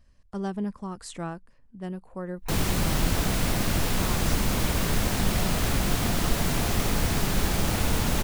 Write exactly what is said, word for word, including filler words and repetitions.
Eleven o'clock struck, then a quarter past.